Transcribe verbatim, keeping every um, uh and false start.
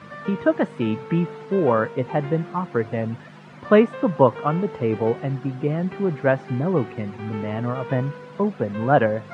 He took a seat before it had been offered him, placed the book on the table, and began to address Mellowkent in the manner of an open letter.